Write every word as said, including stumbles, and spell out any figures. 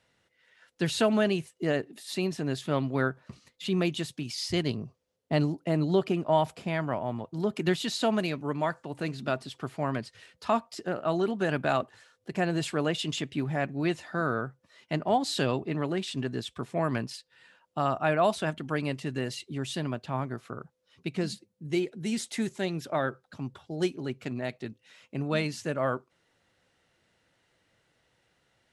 There's so many uh, scenes in this film where she may just be sitting and and looking off camera almost. Look, there's just so many remarkable things about this performance. Talk a, a little bit about the kind of this relationship you had with her, and also in relation to this performance, uh, I would also have to bring into this your cinematographer, because the these two things are completely connected in ways that are